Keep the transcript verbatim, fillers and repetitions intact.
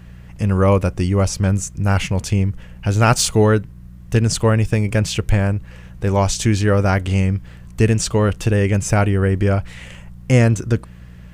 in a row that the U S men's national team has not scored, didn't score anything against Japan. They lost two zero that game, didn't score today against Saudi Arabia. And the